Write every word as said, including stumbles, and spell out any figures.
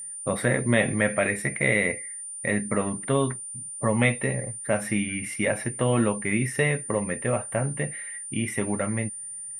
Entonces, me, me parece que el producto promete, o sea, si, si hace todo lo que dice, promete bastante y seguramente.